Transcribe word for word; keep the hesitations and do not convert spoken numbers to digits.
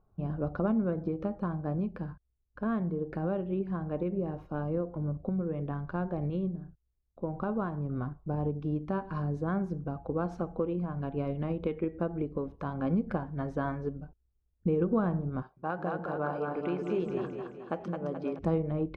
bakaba nibagyeta Tanganyika kandi rikaba riri ihanga ry'ebyafaayo omu rukumi rwenda nkaaga niina kwonka bwanyima barigyeta aha Zanzibar kubaasa kukora ihanga rya United Republic of Tanganyika na Zanzibar reero bwanyima bagaruka bahindura eiziina hati nibagyeta United